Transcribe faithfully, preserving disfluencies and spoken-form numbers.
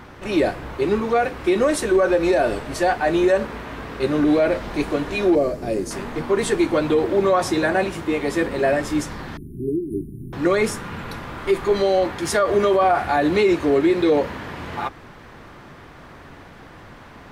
Día en un lugar que no es el lugar de anidado, quizá anidan en un lugar que es contiguo a ese. Es por eso que cuando uno hace el análisis tiene que hacer el análisis, no es, es como quizá uno va al médico volviendo